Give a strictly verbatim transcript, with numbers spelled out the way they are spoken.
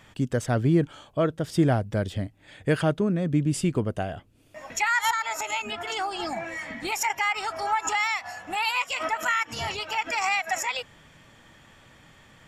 की तस्वीर और तफसीलात दर्ज हैं। एक खातून ने बीबीसी को बताया, चार सालों से मैं निकली हुई हूँ। ये सरकारी हुकूमत जो है, मैं एक एक दफा आती हूँ, ये कहते हैं तसल्ली